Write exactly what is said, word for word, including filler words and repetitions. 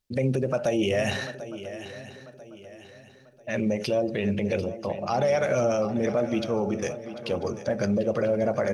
Painting तुझे पता ही है। पता ही है मैं फिलहाल पेंटिंग कर सकता हूँ। अरे यार अ, मेरे पास बीच में वो भी थे, क्या बोलते हैं, गंदे कपड़े वगैरह पड़े